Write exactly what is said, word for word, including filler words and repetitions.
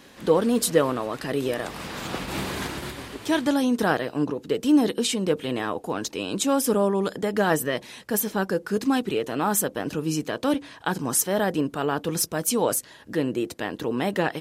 dornici de o nouă carieră. Chiar de la intrare, un grup de tineri își îndeplineau conștiincios rolul de gazde, ca să facă cât mai prietenoasă pentru vizitatori atmosfera din Palatul Spațios, gândit pentru mega